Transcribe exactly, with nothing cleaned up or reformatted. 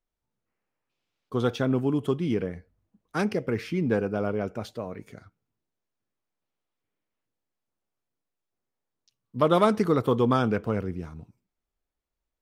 cosa ci hanno voluto dire, anche a prescindere dalla realtà storica. Vado avanti con la tua domanda e poi arriviamo.